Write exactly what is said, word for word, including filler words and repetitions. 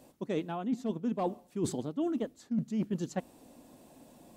Okay, now I need to talk a bit about fuel cells. I don't want to get too deep into tech.